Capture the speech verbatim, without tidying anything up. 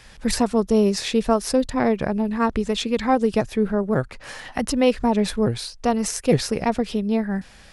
For several days, she felt so tired and unhappy that she could hardly get through her work, and to make matters worse, Dennis scarcely ever came near her.